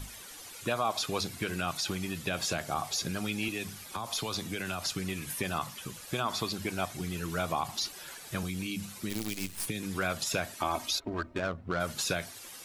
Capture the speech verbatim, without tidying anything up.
DevOps wasn't good enough, so we needed DevSecOps. And then we needed, Ops wasn't good enough, so we needed FinOps. FinOps wasn't good enough, we needed RevOps. And we need, maybe we need FinRevSecOps or DevRevSec